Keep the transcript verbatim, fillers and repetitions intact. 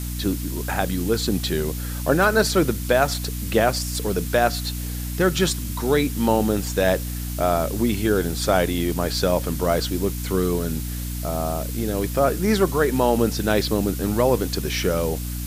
to have you listen to are not necessarily the best guests or the best. They're just great moments that uh, we here at Inside of You, myself and Bryce, we looked through and, uh, you know, we thought these were great moments and nice moments and relevant to the show.